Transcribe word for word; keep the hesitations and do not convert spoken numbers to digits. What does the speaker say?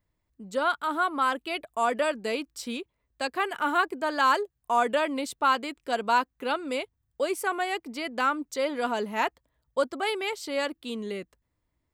जँ अहाँ market order दैत छी तखन अहाँक दलाल ऑर्डर निष्पादित करबाक क्रममे ओहि समयक जे दाम चलि रहल होयत ओतबहिमे शेयर कीनि लेत।